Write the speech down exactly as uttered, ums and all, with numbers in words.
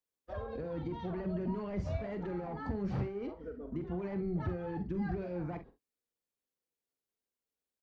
euh, des problèmes de non-respect de leur congé, des problèmes de double vacances.